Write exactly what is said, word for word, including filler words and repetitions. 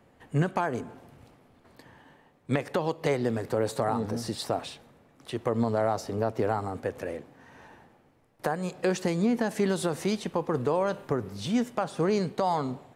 Në parim, me këto hotele, me këto restorante, si që thash, që përmenda rastin nga Tirana në Petrel, tani është e njëjta filozofi që po përdoret për gjithë pasurinë tonë